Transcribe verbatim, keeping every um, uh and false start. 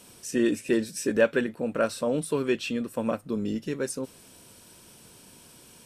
Se, se, se der pra ele comprar só um sorvetinho do formato do Mickey, vai ser um